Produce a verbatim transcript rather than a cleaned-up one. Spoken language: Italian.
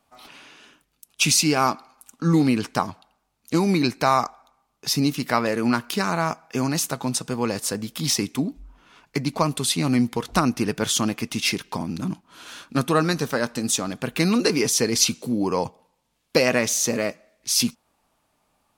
ci sia l'umiltà. E umiltà significa avere una chiara e onesta consapevolezza di chi sei tu e di quanto siano importanti le persone che ti circondano. Naturalmente fai attenzione, perché non devi essere sicuro per essere sicuro.